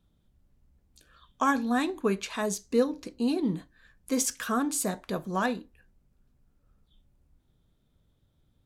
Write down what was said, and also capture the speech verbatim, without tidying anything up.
Our language has built in this concept of light.